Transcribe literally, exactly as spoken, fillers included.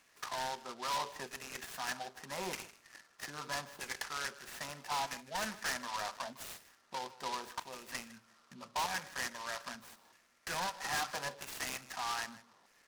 called the relativity of simultaneity. Two events that occur at the same time in one frame of reference, both doors closing in the bottom frame of reference, don't happen at the same time